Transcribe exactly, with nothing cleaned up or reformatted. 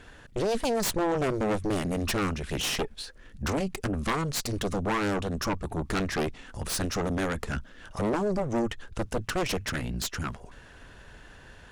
Leaving a small number of men in charge of his ships, Drake advanced into the wild and tropical country of Central America along the route that the treasure trains traveled.